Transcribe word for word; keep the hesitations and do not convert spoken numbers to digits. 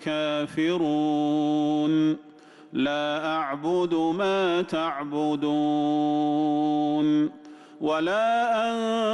كافرون لا أعبد ما تعبدون ولا أن